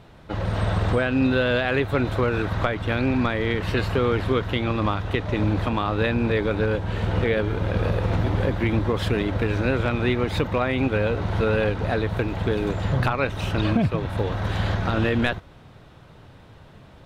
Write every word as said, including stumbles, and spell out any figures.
When the elephant was quite young, my sister was working on the market in Carmarthen. They got a, they got a, a green grocery business, and they were supplying the, the elephant with carrots and so forth. And they met